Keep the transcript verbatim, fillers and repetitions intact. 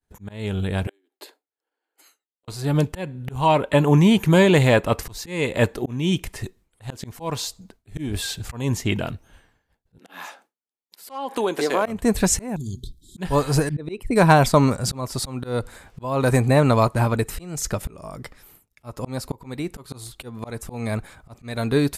ett mejl jag ut. Och så säger jag, men Ted, du har en unik möjlighet att få se ett unikt Helsingfors hus från insidan. Nej. Så allt ointresserad. Jag var inte intresserad. Och det viktiga här som, som, alltså, som du valde att inte nämna var att det här var ditt finska förlag. Att om jag skulle komma dit också så skulle jag vara tvungen att medan du